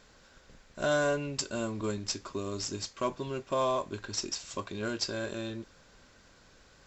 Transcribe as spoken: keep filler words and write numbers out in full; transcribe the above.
And I'm going to close this problem report because it's fucking irritating.